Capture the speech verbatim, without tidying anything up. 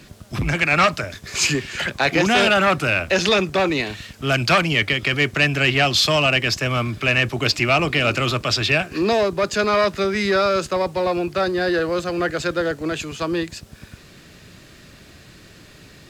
Una granota. Sí. Aquesta una granota. És l'Antònia. L'Antònia, que, que ve prendre ja el sol ara que estem en plena època estival, o què? La treus a passejar? No, vaig anar l'altre dia, estava per la muntanya, i llavors a una caseta que coneixo uns amics.